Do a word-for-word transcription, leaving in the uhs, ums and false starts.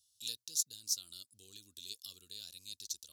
Let's dance ആണ് ബോളിവുഡിലെ അവരുടെ അരങ്ങേറ്റ ചിത്രം.